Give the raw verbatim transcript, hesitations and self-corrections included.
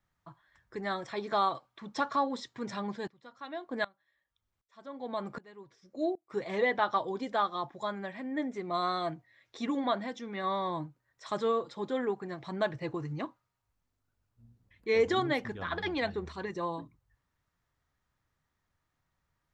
아 그냥 자기가 도착하고 싶은 장소에 도착하면 그냥 자전거만 그대로 두고 그 앱에다가 어디다가 보관을 했는지만 기록만 해 주면 자저 저절로 그냥 반납이 되거든요. 어 너무 예전에 그 신기하네요. 따릉이랑 좀 네. 다르죠.